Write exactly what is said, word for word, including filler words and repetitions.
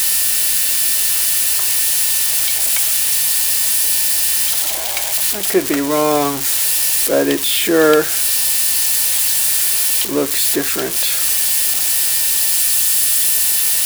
I could be wrong, but it sure looks different.